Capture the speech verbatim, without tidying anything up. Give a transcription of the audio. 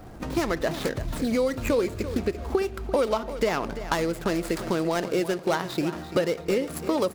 Hammer Dasher, it's your choice to keep it quick or locked down. i O S twenty-six point one isn't flashy, but it is full of